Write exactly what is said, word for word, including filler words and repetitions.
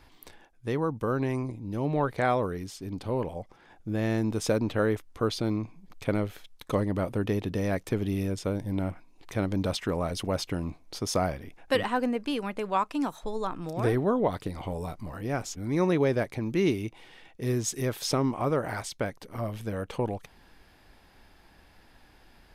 they were burning no more calories in total than the sedentary person kind of going about their day-to-day activity as a, in a kind of industrialized Western society. But how can they be? Weren't they walking a whole lot more? They were walking a whole lot more, yes. And the only way that can be is if some other aspect of their total